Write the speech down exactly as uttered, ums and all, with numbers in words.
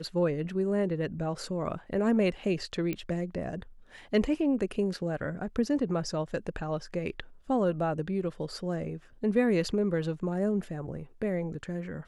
This voyage we landed at Balsora, and I made haste to reach Baghdad. And taking the king's letter, I presented myself at the palace gate, followed by the beautiful slave, and various members of my own family, bearing the treasure.